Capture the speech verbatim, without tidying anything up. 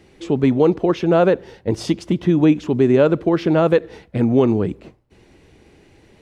will be one portion of it, and sixty-two weeks will be the other portion of it, and one week.